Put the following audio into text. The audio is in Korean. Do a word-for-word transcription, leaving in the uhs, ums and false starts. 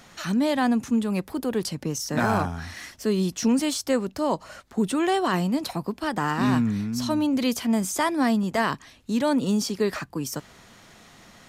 바메라는 품종의 포도를 재배했어요. 아. 그래서 이 중세 시대부터 보졸레 와인은 저급하다. 음. 서민들이 찾는 싼 와인이다. 이런 인식을 갖고 있었다.